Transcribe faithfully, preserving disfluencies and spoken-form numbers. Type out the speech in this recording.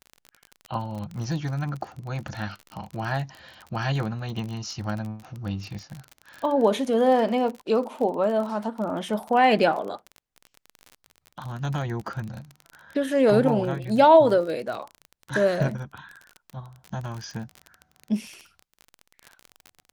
哦，你是觉得那个苦味不太好？我还我还有那么一点点喜欢那个苦味，其实。哦，我是觉得那个有苦味的话，它可能是坏掉了，啊，那倒有可能。就是有一不过我倒觉得，种药嗯，的味道。对，啊，那倒是。